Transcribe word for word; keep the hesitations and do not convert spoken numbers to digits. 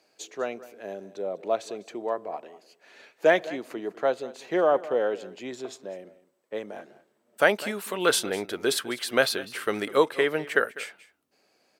strength and uh, blessing to our bodies. Thank you for your presence. Hear our prayers in Jesus' name. Amen. Thank you for listening to this week's message from the Oak Haven Church.